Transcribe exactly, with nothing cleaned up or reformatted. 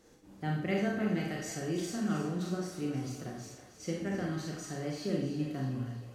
L'empresa permet excedir-se en alguns dels trimestres, sempre que no s'excedeixi el límit anual.